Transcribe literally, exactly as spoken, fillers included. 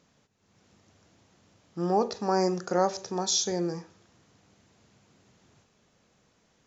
мод майнкрафт машины